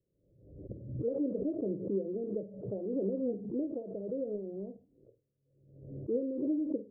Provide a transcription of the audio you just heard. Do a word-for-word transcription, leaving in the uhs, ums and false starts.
แล้วคุณจะให้ผมเสียงกันแบบของอย่างไม่ไม่พอใจได้ยังไงนะเรื่องนี้ก็ไม่ใช่